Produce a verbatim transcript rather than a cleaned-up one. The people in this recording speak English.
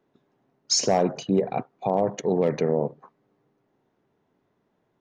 Slightly apart over the rope.